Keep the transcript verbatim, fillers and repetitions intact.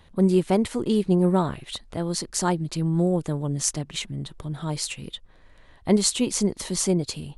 When the eventful evening arrived, there was excitement in more than one establishment upon High Street, and the streets in its vicinity,